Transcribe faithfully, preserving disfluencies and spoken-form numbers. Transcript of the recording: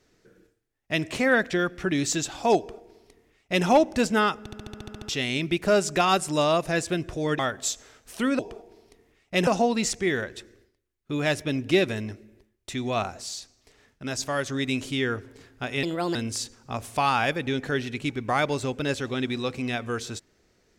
And character produces hope. And hope does not shame, because God's love has been poured in our hearts through the hope and the Holy Spirit who has been given to us. And as far as reading here uh, in Romans uh, five, I do encourage you to keep your Bibles open as we're going to be looking at verses